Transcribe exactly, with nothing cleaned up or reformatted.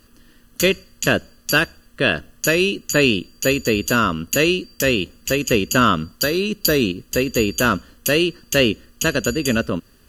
கிட்ட தக்க தை தை தை தை தாம் தை தை தை தை தாம் தை தை தை தை தாம் தை தை தக ததி கிணத்தும்